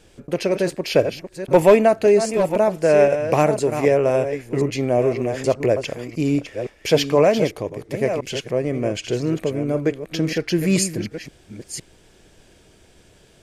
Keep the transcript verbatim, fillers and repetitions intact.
Do czego to jest potrzebne? Bo wojna to jest naprawdę bardzo wiele ludzi na różnych zapleczach i przeszkolenie kobiet, tak jak i przeszkolenie mężczyzn, powinno być czymś oczywistym.